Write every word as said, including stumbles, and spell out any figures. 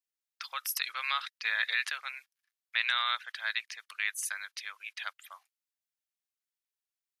Trotz der Übermacht der älteren Männer verteidigte Brez seine Theorie tapfer.